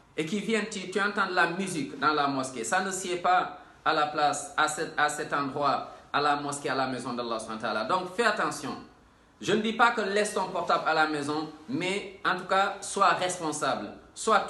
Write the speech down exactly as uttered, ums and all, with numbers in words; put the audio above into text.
et qui viennent, tu, tu entends la musique dans la mosquée. Ça ne sied pas à la place, à cet, à cet endroit, à la mosquée, à la maison d'Allah subhanahu wa ta'ala. Donc fais attention. Je ne dis pas que laisse ton portable à la maison, mais en tout cas, sois responsable. Sois